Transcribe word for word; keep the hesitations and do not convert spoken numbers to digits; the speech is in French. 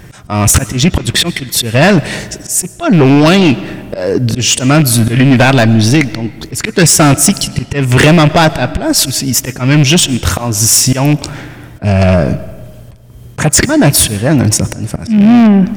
en stratégie de production culturelle, c'est pas loin euh, justement du, de l'univers de la musique. Donc, est-ce que tu as senti que tu n'étais vraiment pas à ta place ou c'était quand même juste une transition euh, pratiquement naturelle d'une certaine façon? Mmh.